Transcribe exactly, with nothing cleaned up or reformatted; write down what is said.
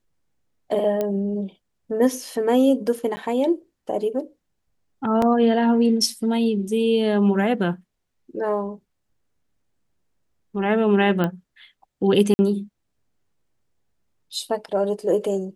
أم، نصف ميت دفن حيا تقريبا. اه يا لهوي، نصف ميت دي مرعبة. اه. مرعبة مرعبة. وايه تاني؟ مش فاكرة قريت له ايه تاني.